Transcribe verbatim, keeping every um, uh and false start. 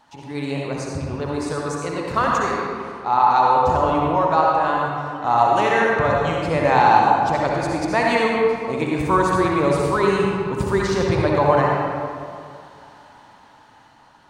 ingredient recipe delivery service in the country. Uh, I will tell you more about them uh, later, but you can uh, check out this week's menu and get your first three meals free with free shipping by going to